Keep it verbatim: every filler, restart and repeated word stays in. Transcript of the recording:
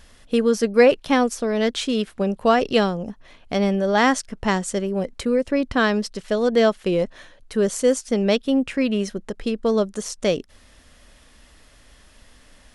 He was a great counselor and a chief when quite young, and in the last capacity went two or three times to Philadelphia to assist in making treaties with the people of the state.